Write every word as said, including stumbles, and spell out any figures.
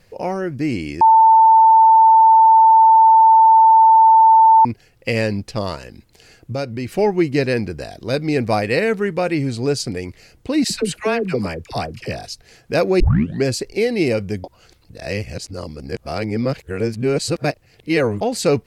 R V and time. But before we get into that, let me invite everybody who's listening, please subscribe to my podcast. That way you don't miss any of the... Also,